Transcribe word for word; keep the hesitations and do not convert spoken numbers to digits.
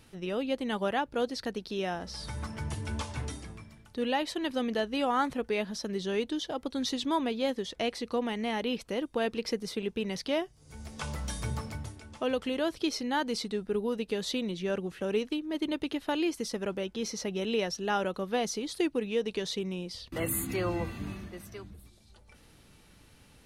δύο για την αγορά πρώτης κατοικίας. Τουλάχιστον εβδομήντα δύο άνθρωποι έχασαν τη ζωή τους από τον σεισμό μεγέθους έξι κόμμα εννέα Ρίχτερ που έπληξε τις Φιλιππίνες και ολοκληρώθηκε η συνάντηση του Υπουργού Δικαιοσύνης Γιώργου Φλωρίδη με την επικεφαλής της Ευρωπαϊκής Εισαγγελίας Λάουρα Κοβέση στο Υπουργείο Δικαιοσύνης.